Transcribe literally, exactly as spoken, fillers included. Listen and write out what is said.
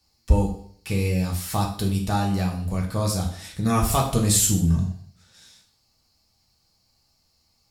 che ha fatto in Italia un qualcosa che non ha fatto nessuno.